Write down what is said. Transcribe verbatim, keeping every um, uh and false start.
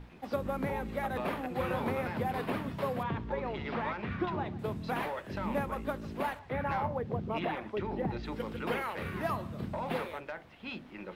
So the man's gotta do what a man's gotta do, so I stay on track, collect the facts, never cut slack, and I always want my back for jack. The superfluid phase also conducts heat in the